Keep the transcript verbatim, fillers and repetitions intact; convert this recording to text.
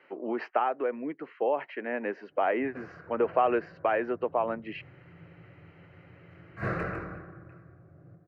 O Estado é muito forte, né, nesses países. Quando eu falo esses países, eu estou falando de